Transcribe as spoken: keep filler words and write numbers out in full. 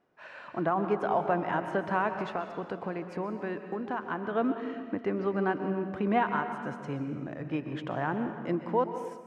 Und darum geht es auch beim Ärztetag. Die Schwarz-Rote Koalition will unter anderem mit dem sogenannten Primärarztsystem gegensteuern. In kurz